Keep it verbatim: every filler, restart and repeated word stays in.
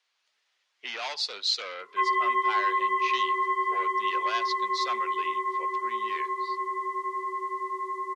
He also served as umpire-in-chief for the Alaskan Summer League for three years.